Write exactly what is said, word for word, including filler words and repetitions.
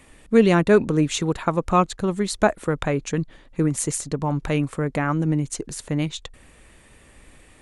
Really, I don't believe she would have a particle of respect for a patron who insisted upon paying for a gown the minute it was finished.